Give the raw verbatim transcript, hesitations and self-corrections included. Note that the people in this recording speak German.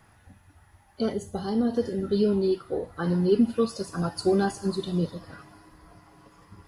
Er ist beheimatet im Rio Negro, einem Nebenfluss des Amazonas in Südamerika.